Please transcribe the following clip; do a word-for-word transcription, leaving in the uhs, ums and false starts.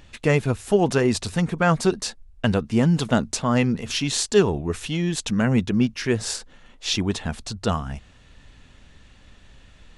gave her four days to think about it, and at the end of that time, if she still refused to marry Demetrius, she would have to die.